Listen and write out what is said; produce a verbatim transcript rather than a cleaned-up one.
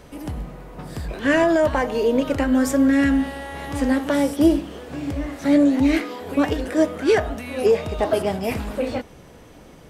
Halo, pagi ini kita mau senam. Senam pagi. Fanny-nya mau ikut. Yuk. Iya, kita pegang ya.